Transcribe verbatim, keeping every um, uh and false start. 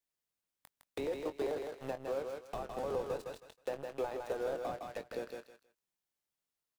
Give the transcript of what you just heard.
Peer-to-peer networks are more robust than client-server architecture.